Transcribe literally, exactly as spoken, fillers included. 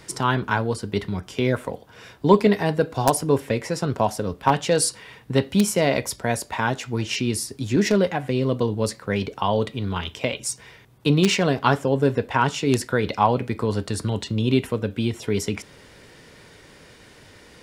This time I was a bit more careful. Looking at the possible fixes and possible patches, the P C I Express patch, which is usually available, was grayed out in my case. Initially, I thought that the patch is grayed out because it is not needed for the B three sixty.